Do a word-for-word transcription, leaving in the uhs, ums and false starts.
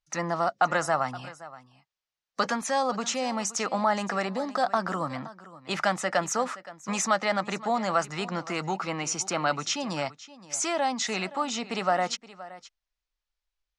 образования. Потенциал обучаемости у маленького ребенка огромен, и в конце концов, несмотря на препоны, воздвигнутые буквенной системой обучения, все раньше или позже переворачивают.